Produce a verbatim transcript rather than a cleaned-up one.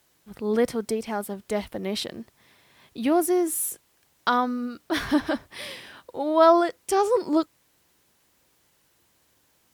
with little details of definition. Yours is, um, well, it doesn't look